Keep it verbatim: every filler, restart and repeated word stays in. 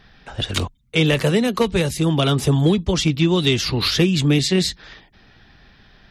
Desde luego. En la cadena COPE hacía un balance muy positivo de sus seis meses